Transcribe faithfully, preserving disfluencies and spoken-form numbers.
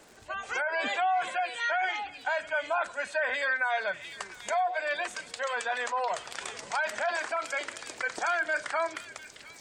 There is no such thing as democracy here in Ireland. Nobody listens to us anymore. I tell you something, the time has come